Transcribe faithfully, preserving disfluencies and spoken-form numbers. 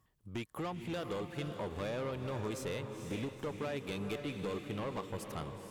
Vikramshila dolphin অভয়াৰণ্য হৈছে বিলুপ্তপ্ৰায় গেংগেটিক ডলফিনৰ বাসস্থান।